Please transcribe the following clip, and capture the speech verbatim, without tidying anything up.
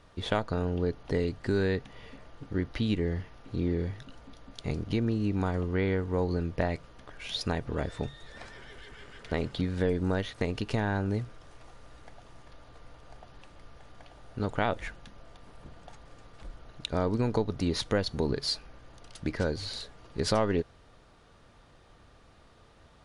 shotgun with a good repeater here, and give me my rare rolling back sniper rifle. Thank you very much. Thank you kindly. No crouch. Uh, we're gonna go with the express bullets because it's already